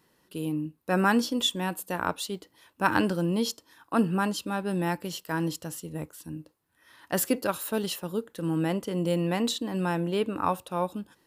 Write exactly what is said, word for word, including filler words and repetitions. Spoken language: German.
gehen. Bei manchen schmerzt der Abschied, bei anderen nicht und manchmal bemerke ich gar nicht, dass sie weg sind. Es gibt auch völlig verrückte Momente, in denen Menschen in meinem Leben auftauchen